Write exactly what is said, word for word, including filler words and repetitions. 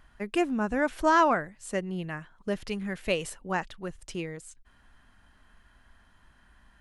Give Mother a flower, said Nina, lifting her face wet with tears.